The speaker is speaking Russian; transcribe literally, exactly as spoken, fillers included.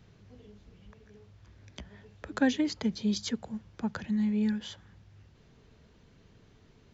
покажи статистику по коронавирусу